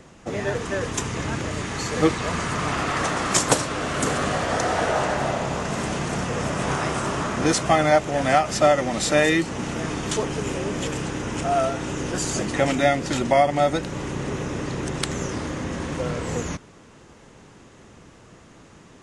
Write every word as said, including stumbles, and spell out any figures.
This pineapple on the outside I want to save. And coming down through the bottom of it.